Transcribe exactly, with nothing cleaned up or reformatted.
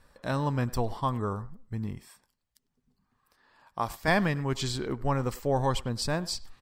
elemental hunger beneath. Uh, famine, which is one of the four horsemen sense,